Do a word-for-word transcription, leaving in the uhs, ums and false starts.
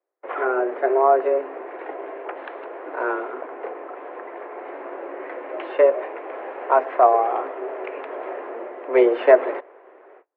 technology, uh, shape, also V-shaped.